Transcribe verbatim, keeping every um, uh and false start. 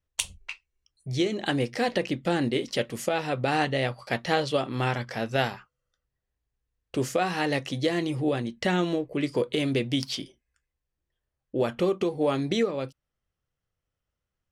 Jane amekata kipande cha tufaha baada ya kukatazwa mara kadhaa. Tufaha la kijani huwa ni tamu kuliko embe bichi. Watoto huambiwa